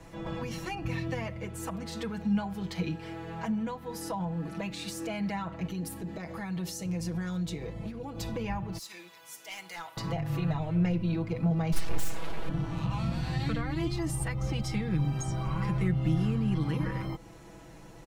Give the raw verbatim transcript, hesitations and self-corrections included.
We think that it's something to do with novelty. A novel song makes you stand out against the background of singers around you. You want to be able to stand out to that female, and maybe you'll get more mates. But are they just sexy tunes? Could there be any lyrics?